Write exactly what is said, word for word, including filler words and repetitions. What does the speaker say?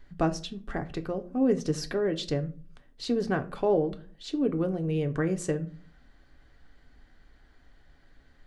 Boston Practical always discouraged him. She was not cold. She would willingly embrace him.